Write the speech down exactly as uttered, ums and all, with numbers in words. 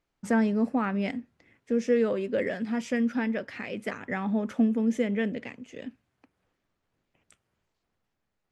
像一个画面，就是有一个人他身穿着铠甲，然后冲锋陷阵的感觉。